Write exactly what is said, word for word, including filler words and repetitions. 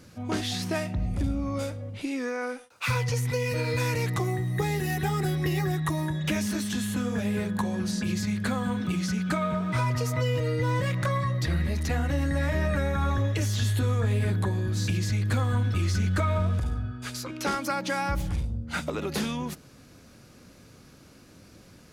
Wish that you were here. I just need to let it go, waiting on a miracle. Guess that's just the way it goes. Easy come, easy go. I just need to let it go. Turn it down and let low. It's just the way it goes. Easy come, easy go. Sometimes I drive a little too